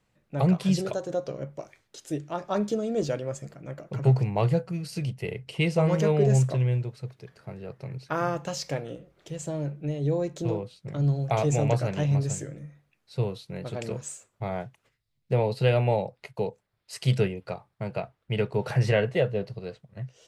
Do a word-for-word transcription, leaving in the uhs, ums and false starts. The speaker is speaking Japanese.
なんか始めたてだとやっぱきつい。あ、暗記のイメージありませんか？なんか僕真逆すぎて、計算がもう本当にめんどくさくてって感じだったんですけど。ああ、確かに。計算ね、溶液の、ね、あの、計算とか大変ですよね。そうですね、ちょっと。はい。でもそれがもう結構好きというか、なんか魅力を感じられてやってるってことですもんね。